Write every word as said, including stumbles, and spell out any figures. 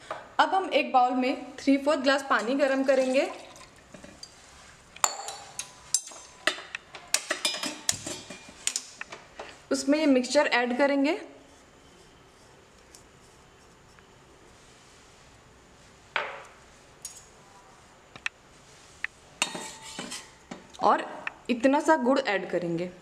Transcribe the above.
अब हम एक बाउल में थ्री फोर्थ ग्लास पानी गरम करेंगे। उसमें ये मिक्सचर ऐड करेंगे। और इतना सा गुड़ ऐड करेंगे।